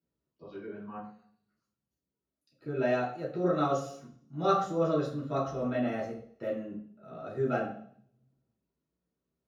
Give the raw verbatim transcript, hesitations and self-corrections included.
tosi hyvin noin. Kyllä, ja, ja turnausmaksu, osallistumismaksua menee sitten äh, hyvän